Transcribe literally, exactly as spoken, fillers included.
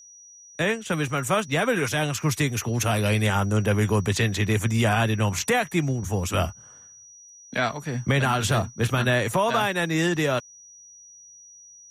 Eh? Så hvis man først... Jeg vil jo sagtens skulle stikke en skruetrækker ind i armen, der vil gå betændelse i det, fordi jeg har et enormt stærkt immunforsvar. Ja, okay. Men, Men altså, hvis man er i forvejen ja. er nede der...